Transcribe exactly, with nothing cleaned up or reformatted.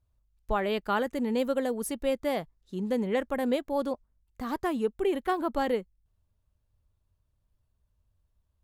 பழைய காலத்து நினைவுகள உசுப்பேத்த இந்த நிழற்படமே போதும். தாத்தா எப்படி இருக்காங்க பாரு.